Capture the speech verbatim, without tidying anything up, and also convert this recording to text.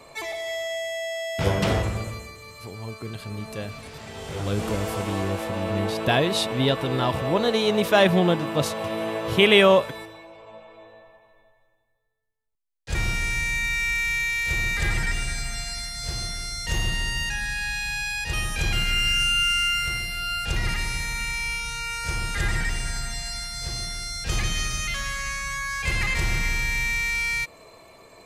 Van kunnen genieten. Leuk uh, voor, die, uh, voor die mensen thuis. Wie had hem nou gewonnen die in die vijfhonderd? Het was Gilio.